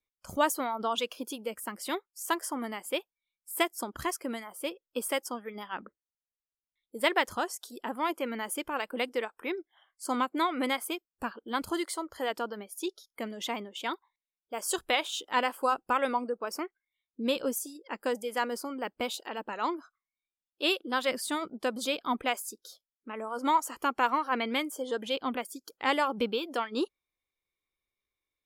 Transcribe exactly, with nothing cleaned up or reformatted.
trois sont en danger critique d'extinction, cinq sont menacés, sept sont presque menacés et sept sont vulnérables. Les albatros, qui avant étaient menacés par la collecte de leurs plumes, sont maintenant menacés par l'introduction de prédateurs domestiques, comme nos chats et nos chiens, la surpêche, à la fois par le manque de poissons, mais aussi à cause des hameçons de la pêche à la palangre, et l'injection d'objets en plastique. Malheureusement, certains parents ramènent même ces objets en plastique à leurs bébés dans le nid.